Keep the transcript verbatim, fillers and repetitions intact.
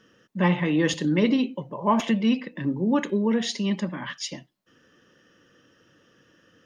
Wy ha justermiddei op de Ofslútdyk in goed oere stien te wachtsjen.